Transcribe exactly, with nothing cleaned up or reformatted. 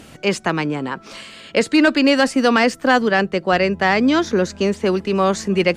esta mañana. Espino Pinedo ha sido maestra durante cuarenta años, los quince últimos directores